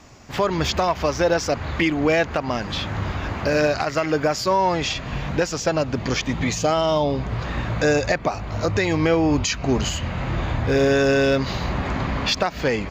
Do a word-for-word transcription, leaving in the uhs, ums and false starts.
Conforme estão a fazer essa pirueta, manos, uh, as alegações dessa cena de prostituição, uh, epá, eu tenho o meu discurso. Uh, está feio.